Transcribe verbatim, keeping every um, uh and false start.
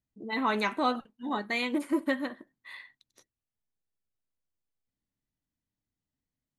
Này hồi nhập thôi, không hồi ten.